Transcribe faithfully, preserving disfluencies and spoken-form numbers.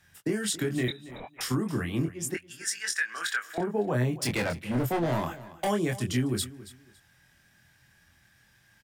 There's good news. TruGreen is the easiest and most affordable way to get a beautiful lawn. All you have to do is